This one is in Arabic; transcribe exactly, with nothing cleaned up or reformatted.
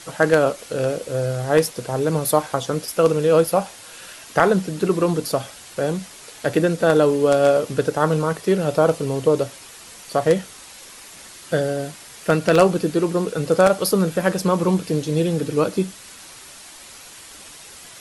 حاجة آه، آه، عايز تتعلمها صح عشان تستخدم الاي اي صح، اتعلم تديله برومبت صح. فاهم؟ اكيد انت لو آه، بتتعامل معاه كتير هتعرف الموضوع ده. صحيح. آه، فانت لو بتديله برومبت، انت تعرف اصلا ان في حاجة اسمها برومبت انجينيرنج دلوقتي.